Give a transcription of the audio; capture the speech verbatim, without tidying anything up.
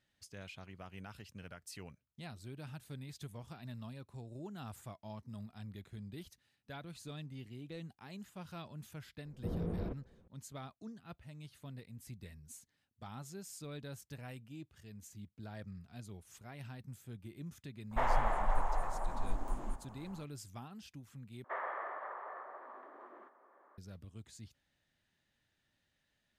Aus der Charivari-Nachrichtenredaktion. Ja, Söder hat für nächste Woche eine neue Corona-Verordnung angekündigt. Dadurch sollen die Regeln einfacher und verständlicher werden, und zwar unabhängig von der Inzidenz. Basis soll das drei G Prinzip bleiben, also Freiheiten für Geimpfte, Genesene und Getestete. Zudem soll es Warnstufen geben, dieser berücksichtigt.